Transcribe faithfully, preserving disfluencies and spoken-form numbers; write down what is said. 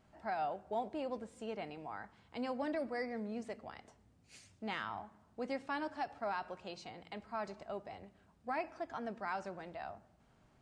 Pro won't be able to see it anymore, and you'll wonder where your music went. Now, with your Final Cut Pro application and project open, right-click on the browser window.